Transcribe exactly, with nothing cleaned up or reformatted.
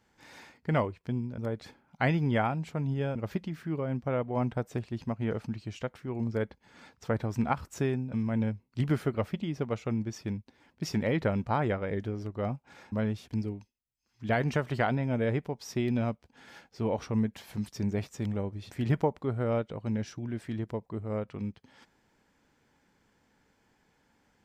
Genau, ich bin seit einigen Jahren schon hier Graffiti-Führer in Paderborn. Tatsächlich mache hier öffentliche Stadtführung seit zweitausendachtzehn. Meine Liebe für Graffiti ist aber schon ein bisschen, bisschen älter, ein paar Jahre älter sogar, weil ich bin so leidenschaftlicher Anhänger der Hip-Hop-Szene, habe so auch schon mit fünfzehn, sechzehn, glaube ich, viel Hip-Hop gehört, auch in der Schule viel Hip-Hop gehört und